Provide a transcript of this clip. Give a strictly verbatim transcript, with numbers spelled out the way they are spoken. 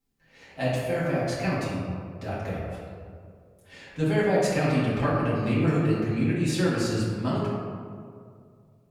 at fairfax county dot gov. The Fairfax County Department of Neighborhood and Community Services Mount